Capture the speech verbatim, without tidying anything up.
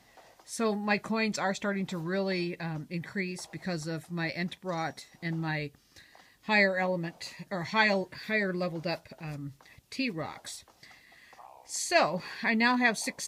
So my coins are starting to really um, increase because of my Entbrot and my higher element, or high, higher leveled up um, T-Rocks. So I now have six